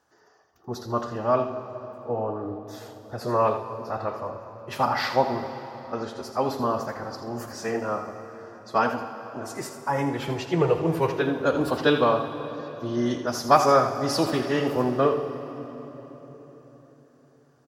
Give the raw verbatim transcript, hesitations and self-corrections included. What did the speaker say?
Ich musste Material und Personal ins Ahrtal fahren. Ich war erschrocken, als ich das Ausmaß der Katastrophe gesehen habe. Es war einfach, und es ist eigentlich für mich immer noch unvorstell, äh, unvorstellbar, wie das Wasser, wie so viel Regen konnte,